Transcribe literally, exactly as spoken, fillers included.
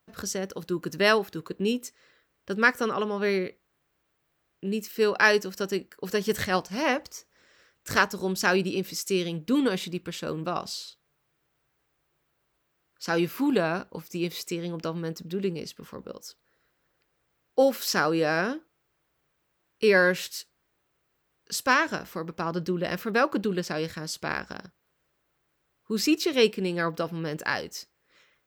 heb gezet. Of doe ik het wel of doe ik het niet. Dat maakt dan allemaal weer niet veel uit of dat, ik, of dat je het geld hebt. Het gaat erom, zou je die investering doen als je die persoon was? Zou je voelen of die investering op dat moment de bedoeling is, bijvoorbeeld? Of zou je eerst sparen voor bepaalde doelen? En voor welke doelen zou je gaan sparen? Hoe ziet je rekening er op dat moment uit?